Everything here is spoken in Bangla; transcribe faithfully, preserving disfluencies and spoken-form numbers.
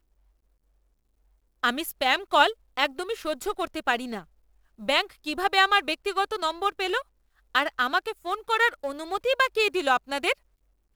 আমি স্প্যাম কল একদমই সহ্য করতে পারি না। ব্যাঙ্ক কীভাবে আমার ব্যক্তিগত নম্বর পেল আর আমাকে ফোন করার অনুমতিই বা কে দিল আপনাদের?